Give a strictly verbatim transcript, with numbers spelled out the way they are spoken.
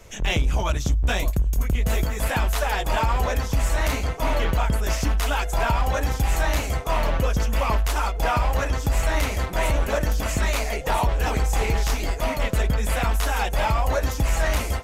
ain't hard as you think. We can take this outside, dawg, what is you saying? We can box and shoot blocks, dawg, what is you saying? I'ma bust you off top, dawg, what is you saying? Man, what is you saying? Hey, dawg, you ain't saying shit. We can take this outside, dawg, what is you saying?